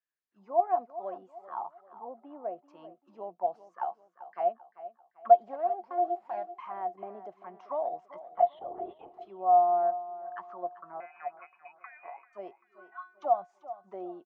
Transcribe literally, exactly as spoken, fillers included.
Your employee self will be rating your boss self, okay? But your employee self has many different roles, especially if you are a solopreneur. So it's not just the